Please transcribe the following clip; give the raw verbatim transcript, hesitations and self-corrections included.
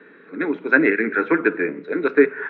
भने उसको चाहिँ हेरिङ थ्रेसोल्ड त्यति हुन्छ हैन। जस्तै